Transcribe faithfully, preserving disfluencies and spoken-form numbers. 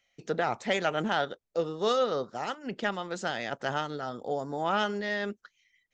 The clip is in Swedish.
där att hela den här röran kan man väl säga att det handlar om. Och han,